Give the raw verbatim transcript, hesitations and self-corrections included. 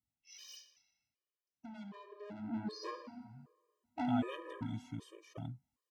Alemle mi yaşıyorsun şu an?